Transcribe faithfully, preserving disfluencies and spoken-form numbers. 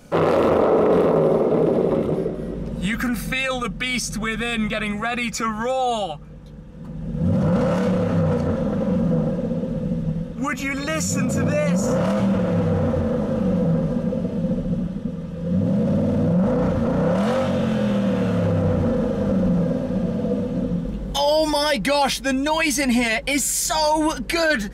You can feel the beast within getting ready to roar. Would you listen to this? Oh my gosh, the noise in here is so good.